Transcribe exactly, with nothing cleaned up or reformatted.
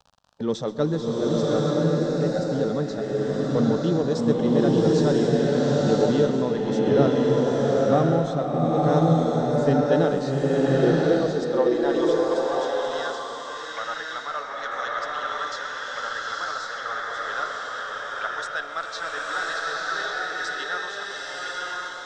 Los alcaldes socialistas de Castilla-La Mancha, con motivo de este primer aniversario de gobierno de Cospedal, vamos a convocar centenares de plenos extraordinarios en los próximos días para reclamar al gobierno de Castilla-La Mancha, para reclamar a la señora de Cospedal, la puesta en marcha de planes de empleo destinados a